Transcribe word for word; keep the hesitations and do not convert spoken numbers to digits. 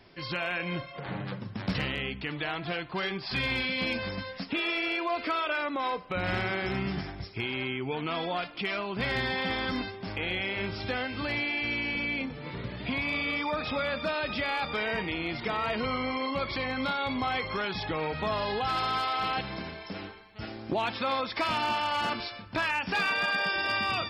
Take him down to Quincy, he will cut him open. He will know what killed him instantly. He works with a Japanese guy who looks in the microscope a lot. Watch those cops pass out!